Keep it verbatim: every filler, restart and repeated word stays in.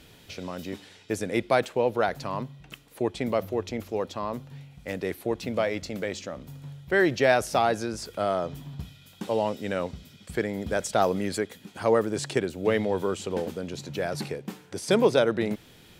mind you, is an eight by twelve rack tom, fourteen by fourteen floor tom, and a fourteen by eighteen bass drum. Very jazz sizes, uh, along, you know, fitting that style of music. However, this kit is way more versatile than just a jazz kit. The cymbals that are being